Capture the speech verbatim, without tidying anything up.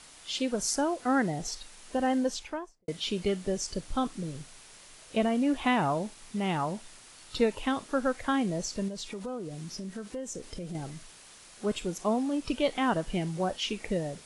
She was so earnest that I mistrusted she did this to pump me, and I knew how, now, to account for her kindness to Mister Williams in her visit to him, which was only to get out of him what she could.